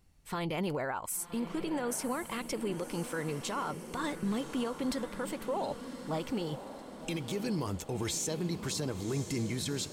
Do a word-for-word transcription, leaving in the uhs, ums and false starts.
Find anywhere else, including those who aren't actively looking for a new job, but might be open to the perfect role, like me. In a given month, over seventy percent of LinkedIn users